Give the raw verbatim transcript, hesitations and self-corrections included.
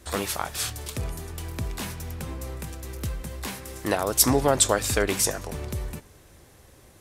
twenty-five. Now let's move on to our third example.